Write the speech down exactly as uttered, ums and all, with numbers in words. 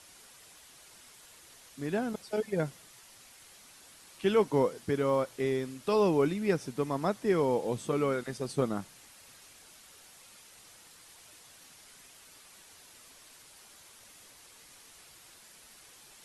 Mirá, no sabía. Qué loco, pero ¿en todo Bolivia se toma mate o, o solo en esa zona?